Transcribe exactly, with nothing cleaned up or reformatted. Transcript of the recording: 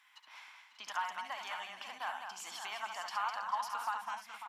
Die drei minderjährigen Kinder, die sich während der Tat im Haus befanden,